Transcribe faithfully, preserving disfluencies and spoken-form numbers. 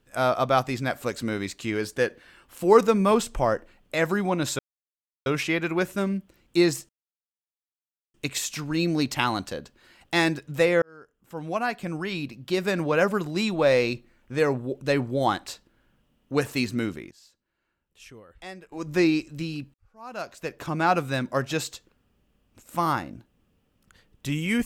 uh, about these Netflix movies, Q, is that for the most part, everyone associated with them is extremely talented. And they're, from what I can read, given whatever leeway they're, they want with these movies. Sure. And the the products that come out of them are just fine. Do you